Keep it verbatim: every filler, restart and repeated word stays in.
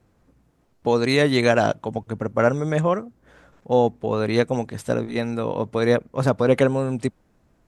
podría llegar a como que prepararme mejor o podría como que estar viendo o podría, o sea, podría crearme un tipo